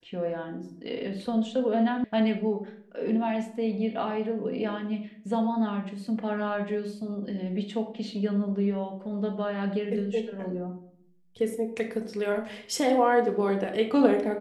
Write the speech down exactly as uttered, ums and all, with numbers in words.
gerekiyor yani. E, sonuçta bu önemli. Hani bu e, üniversiteye gir ayrıl yani zaman harcıyorsun, para harcıyorsun. E, birçok kişi yanılıyor. O konuda bayağı geri dönüşler Kesinlikle. oluyor. Kesinlikle katılıyorum. Şey vardı bu arada, ek olarak